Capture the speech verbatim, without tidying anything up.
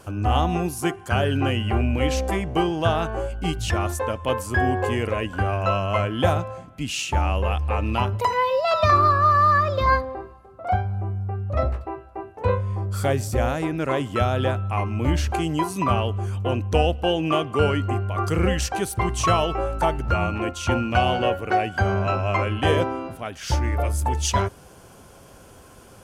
Она музыкальною мышкой была и часто под звуки рояля пищала она. Тра-ля-ля-ля. Хозяин рояля о мышке не знал. Он топал ногой и по крышке стучал, когда начинала в рояле фальшиво звучать.